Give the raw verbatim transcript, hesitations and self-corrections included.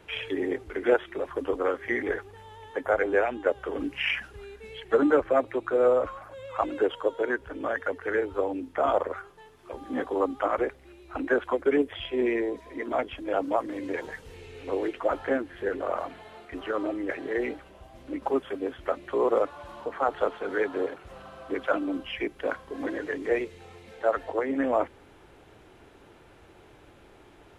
și privesc la fotografiile pe care le am de atunci și pe lângă faptul că am descoperit în Maica Tereza un dar, o binecuvântare, am descoperit și imaginea mamei mele. Mă uit cu atenție la fizionomia ei, micuță de statură, cu fața se vede deja muncită, cu mâinile ei, dar cu inima